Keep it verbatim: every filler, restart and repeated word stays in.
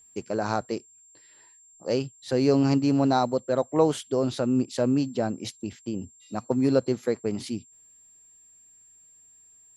di kalahati. Okay? So yung hindi mo naabot pero close doon sa, sa median is fifteen na cumulative frequency.